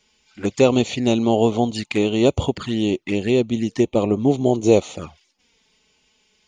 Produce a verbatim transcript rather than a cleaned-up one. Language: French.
Le terme est finalement revendiqué, réapproprié et réhabilité par le mouvement Zef.